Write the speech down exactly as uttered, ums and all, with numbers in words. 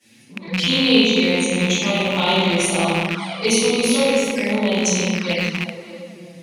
teenage years and you're trying to find yourself is when you start experimenting with